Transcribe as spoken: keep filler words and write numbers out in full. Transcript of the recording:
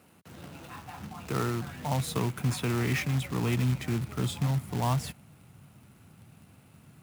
There are also considerations relating to the personal philosophy